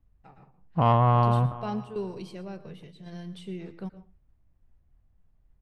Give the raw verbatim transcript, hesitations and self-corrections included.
就是啊，帮助一些外国学生去更